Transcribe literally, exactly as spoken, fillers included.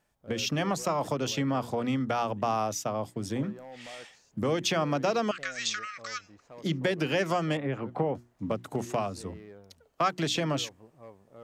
ב-שנים עשר החודשים האחרונים ב-ארבעה עשר אחוזים, בעוד שהמדד המרכזי של הונג קונג איבד רבע מערכו בתקופה הזו. רק לשם